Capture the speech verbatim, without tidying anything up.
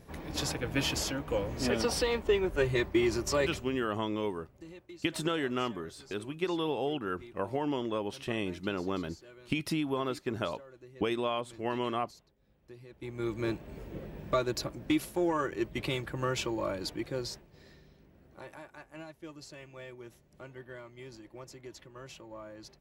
It's just like a vicious circle. Yeah. It's the same thing with the hippies. It's like just when you're hungover. Get to know your numbers. As we get a little older, our hormone levels change, men and women. K T Wellness can help. Weight loss, hormone op. The hippie movement, by the time before it became commercialized, because I, I and I feel the same way with underground music. Once it gets commercialized.